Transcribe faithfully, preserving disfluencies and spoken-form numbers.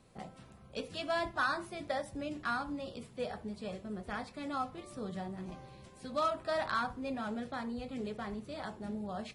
इसके बाद पाँच से दस मिनट आपने इससे अपने चेहरे पर मसाज करना और फिर सो जाना है। सुबह उठकर आपने नॉर्मल पानी या ठंडे पानी से अपना मुंह वॉश